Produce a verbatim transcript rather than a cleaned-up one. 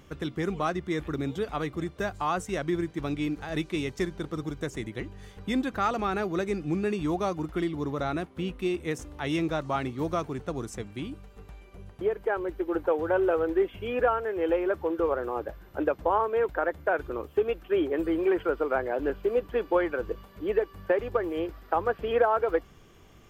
பெரும் பாதிப்பு ஏற்படும் என்று அவை குறித்த ஆசிய அபிவிருத்தி வங்கியின் அறிக்கை எச்சரித்திருப்பது குறித்த செய்திகள், இன்று காலமான உலகின் முன்னணி யோகா குருக்களில் ஒருவரான பி கே எஸ் ஐயங்கார் பாணி யோகா குறித்த ஒரு செவ்வி, இயற்கை அமைச்சு கொடுத்த உடல்ல வந்து சீரான நிலையில கொண்டு வரணும், அதை அந்த ஃபார்மே கரெக்டா இருக்கணும், சிமிட்ரி என்று இங்கிலீஷ்ல சொல்றாங்க, அந்த சிமிட்ரி போயிடுறது, இதை சரி பண்ணி சமசீராக